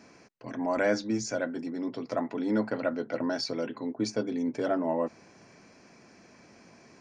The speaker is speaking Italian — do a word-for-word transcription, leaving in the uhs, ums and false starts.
Port Moresby sarebbe divenuto il trampolino che avrebbe permesso la riconquista dell'intera Nuova